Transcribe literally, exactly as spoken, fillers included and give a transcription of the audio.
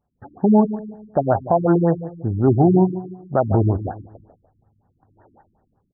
فوت در حال ظهور و بروز است.